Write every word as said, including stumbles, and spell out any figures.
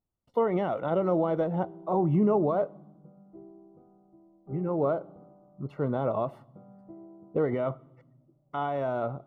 blurring out. I don't know why that ha- Oh, you know what? You know what? We'll turn that off. There we go. I, uh,